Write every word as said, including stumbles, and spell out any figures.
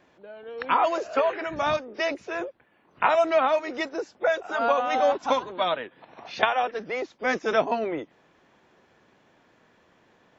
I was talking about Dixon. I don't know how we get to Spencer, but we gonna talk about it. Shout out to D. Spencer, the homie.